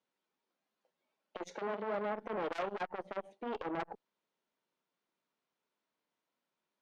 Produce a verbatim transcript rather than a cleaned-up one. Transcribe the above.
Euskal Herrian aurten Eraildako zazpi emakume